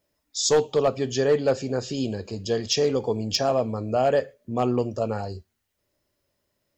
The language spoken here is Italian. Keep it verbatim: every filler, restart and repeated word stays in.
Sotto la pioggerella fina fina che già il cielo cominciava a mandare, m'allontanai.